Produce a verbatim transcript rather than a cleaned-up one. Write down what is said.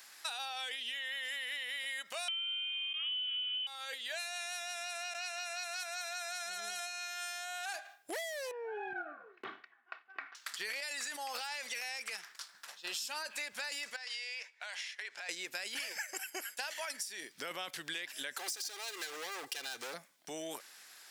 J'ai réalisé mon rêve, Greg. J'ai chanté Paillé, Paillé. Ah, je sais Paillé, Paillé. T'en pognes-tu? Devant public, le concessionnaire numéro un au Canada pour